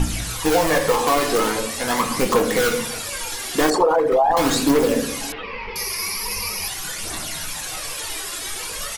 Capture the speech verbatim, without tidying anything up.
format the hard drive, and I'm gonna click OK. That's what I do. I understood it.